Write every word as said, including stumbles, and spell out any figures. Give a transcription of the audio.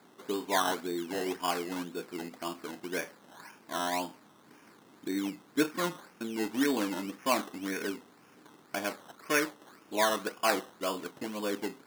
survive a very high wind that we're encountering today. Uh, the difference in the rear wing and the front in here is I have scraped a lot of the ice that was accumulated